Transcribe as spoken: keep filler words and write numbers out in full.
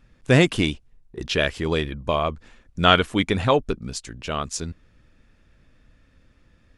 "Thank ye," ejaculated Bob. "Not if we can help it, Mister Johnson."